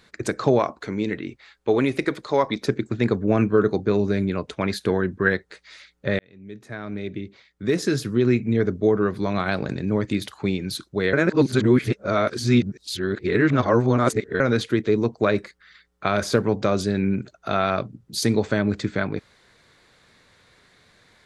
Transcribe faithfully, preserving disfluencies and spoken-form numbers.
It's a co-op community. But when you think of a co-op, you typically think of one vertical building, you know, twenty story brick uh, in Midtown, maybe. This is really near the border of Long Island in Northeast Queens, where uh, on the street, they look like uh, several dozen uh, single family, two family.